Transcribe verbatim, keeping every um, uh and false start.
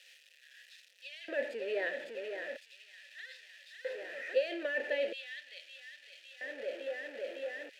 ಏನ್ ಮಾಡ್ತಿದ್ಯಾ ಏನ್ ಮಾಡ್ತಾ ಇದೀಯಾ ಅಂದೆ ಅಂದೆ ಅಂದೆ